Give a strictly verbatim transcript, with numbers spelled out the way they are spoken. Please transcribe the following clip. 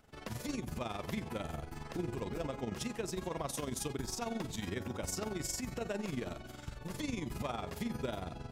Viva a Vida, um programa com dicas e informações sobre saúde, educação e cidadania. Viva a Vida!